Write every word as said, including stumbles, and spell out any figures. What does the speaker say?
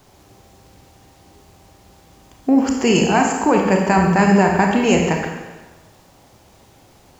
ух ты а сколько там тогда котлеток